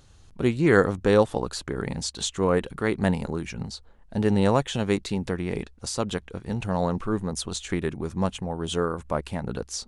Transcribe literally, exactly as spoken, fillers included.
But a year of baleful experience destroyed a great many illusions, and in the election of eighteen thirty-eight, the subject of internal improvements was treated with much more reserve by candidates.